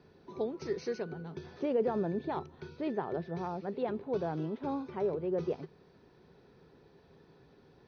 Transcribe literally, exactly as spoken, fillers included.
红纸是什么呢？这个叫门票。最早的时候，什么店铺的名称，还有这个点。